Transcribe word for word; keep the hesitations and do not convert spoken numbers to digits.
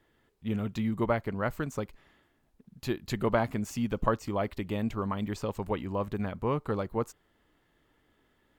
You know, do you go back and reference, like, to, to go back and see the parts you liked again to remind yourself of what you loved in that book? Or like, what's...